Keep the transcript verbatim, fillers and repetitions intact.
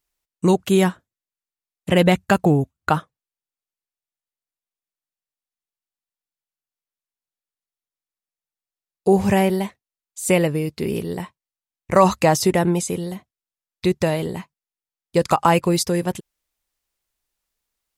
Lukija Rebekka Kuukka. Uhreille, selviytyjille, rohkeasydämisille, tytöille, jotka aikuistuivat